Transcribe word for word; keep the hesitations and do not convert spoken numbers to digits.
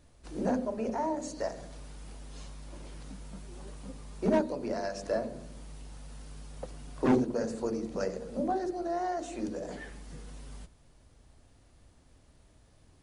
You're not going to be asked that. You're not going to be asked that. Who's the best footies player? Nobody's going to ask you that.